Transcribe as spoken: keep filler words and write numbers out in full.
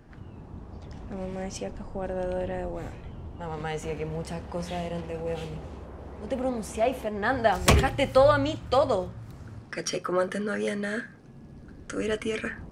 La mamá decía que jugadora era de hueones. La mamá decía que muchas cosas eran de hueones. No te pronunciáis, Fernanda. Me dejaste todo a mí, todo. ¿Cachai? Como antes no había nada. Todo era tierra.